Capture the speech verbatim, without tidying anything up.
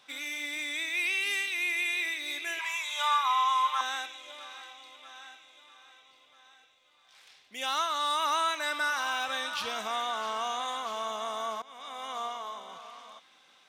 میان مرکه ها